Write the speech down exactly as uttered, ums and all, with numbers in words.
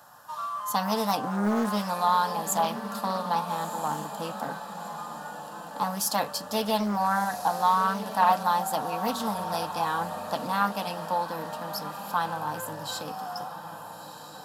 So I'm really like moving along as I pull my handle on the paper. And we start to dig in more along the guidelines that we originally laid down, but now getting bolder in terms of finalizing the shape of the